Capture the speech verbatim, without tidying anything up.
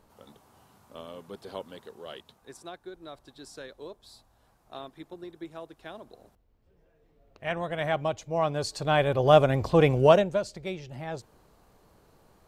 uh, but to help make it right. It's not good enough to just say, oops. Um, people need to be held accountable. And we're going to have much more on this tonight at eleven, including what investigation has